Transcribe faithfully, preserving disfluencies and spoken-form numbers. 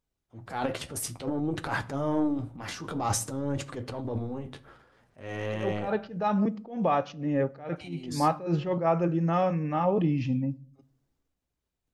Um cara que, tipo assim, toma muito cartão, machuca bastante, porque tromba muito. É o É, cara que dá muito combate, né? É o cara que, que isso. mata as jogadas ali na, na origem, né?